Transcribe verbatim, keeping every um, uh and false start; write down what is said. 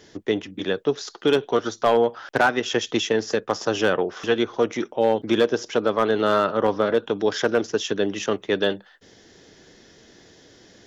pięć biletów, z których korzystało prawie sześć tysięcy pasażerów. Jeżeli chodzi o bilety sprzedawane na rowery, to było siedemset siedemdziesiąt jeden